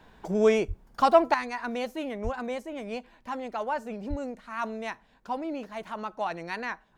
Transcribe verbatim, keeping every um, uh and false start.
คุยเขาต้องการไง amazing อย่างนู้น amazing อย่างนี้ทำอย่างกับว่าสิ่งที่มึงทำเนี่ยเขาไม่มีใครทำมาก่อนอย่างนั้นน่ะ